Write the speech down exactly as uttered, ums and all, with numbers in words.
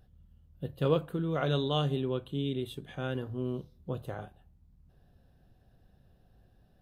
التوكل على الله الوكيل سبحانه وتعالى.